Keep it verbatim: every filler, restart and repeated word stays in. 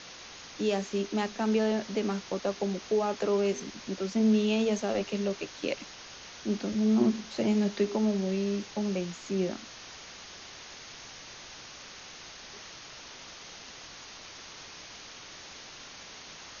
Y así me ha cambiado de, de mascota como cuatro veces. Entonces ni ella sabe qué es lo que quiere. Entonces no sé, no estoy como muy convencida.